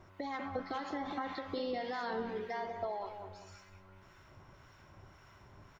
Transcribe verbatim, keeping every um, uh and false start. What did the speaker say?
We have forgotten how to be alone without thoughts.